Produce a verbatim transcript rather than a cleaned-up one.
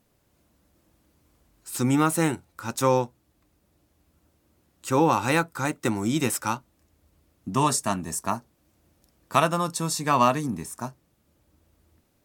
すみません、課長。今日は早く帰ってもいいですか？どうしたんですか？体の調子が悪いんですか？